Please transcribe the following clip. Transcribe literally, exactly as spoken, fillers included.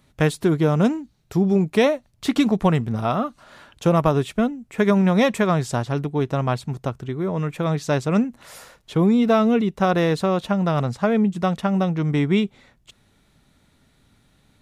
베스트 의견은 두 분께 치킨 쿠폰입니다. 전화 받으시면 최경령의 최강시사 잘 듣고 있다는 말씀 부탁드리고요. 오늘 최강시사에서는 정의당을 이탈해서 창당하는 사회민주당 창당준비위